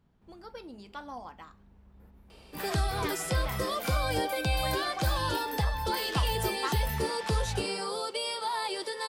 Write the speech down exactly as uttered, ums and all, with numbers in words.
มึงก็เป็นอย่างนี้ตลอดอ่ะ